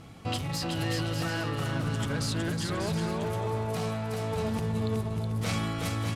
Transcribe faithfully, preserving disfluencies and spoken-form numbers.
Keeps a little Bible on the dresser drawer.